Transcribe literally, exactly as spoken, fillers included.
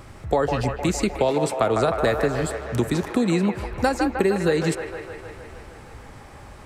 Porte de psicólogos para os atletas do fisiculturismo das empresas aí de